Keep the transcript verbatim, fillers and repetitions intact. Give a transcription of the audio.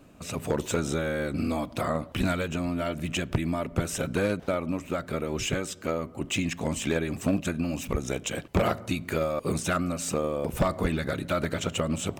să forțeze nota prin alegerea unui alt viceprimar P S D, dar nu știu dacă reușesc, că cu cinci consilieri în funcție din unsprezece. Practic înseamnă să facă o ilegalitate, că așa ceva nu se poate.